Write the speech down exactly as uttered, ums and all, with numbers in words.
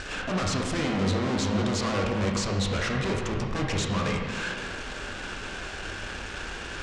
A massive fame has arisen, the desire to make some special gift with the purchase money.